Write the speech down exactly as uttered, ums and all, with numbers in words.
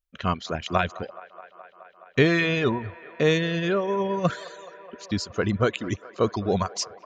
com slash live call. Ayo, ayo. Let's do some Freddie Mercury vocal warm-ups.